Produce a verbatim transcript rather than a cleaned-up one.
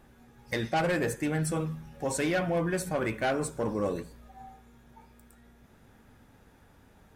El padre de Stevenson poseía muebles fabricados por Brodie.